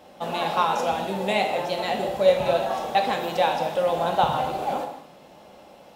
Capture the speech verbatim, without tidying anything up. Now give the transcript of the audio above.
နဲ့ဟာဆိုတာလူနဲ့အပြင်နဲ့အတူခွဲပြီးတော့လက်ခံပေးကြဆိုတော့တော်တော်ဝမ်းသာပါတယ်နော်